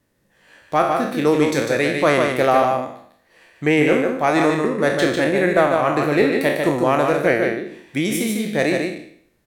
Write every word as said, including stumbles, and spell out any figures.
பத்து கிலோமீட்டர் வரை பயணிக்கலாம். மேலும் பதினொன்று மற்றும் பன்னிரெண்டாம் ஆண்டுகளில் கற்கும் மாணவர்கள் பிசிஇ பரி